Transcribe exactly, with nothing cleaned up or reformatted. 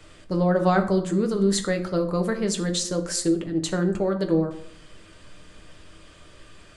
The Lord of Arkle drew the loose grey cloak over his rich silk suit and turned toward the door.